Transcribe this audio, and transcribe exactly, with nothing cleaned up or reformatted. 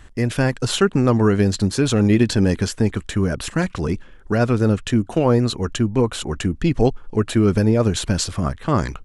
In fact, a certain number of instances are needed to make us think of two abstractly, rather than of two coins, or two books, or two people, or two of any other specified kind.